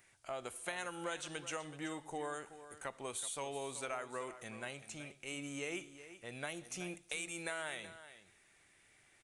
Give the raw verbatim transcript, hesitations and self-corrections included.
Uh, the Phantom Regiment Drum Bugle Corps, a couple of solos that I wrote in nineteen eighty-eight and nineteen eighty-nine.